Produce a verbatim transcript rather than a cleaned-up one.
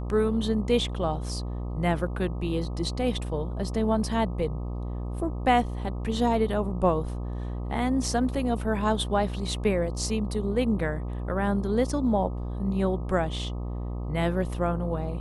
brooms and dishcloths never could be as distasteful as they once had been, for Beth had presided over both, and something of her housewifely spirit seemed to linger around the little mop and the old brush, never thrown away.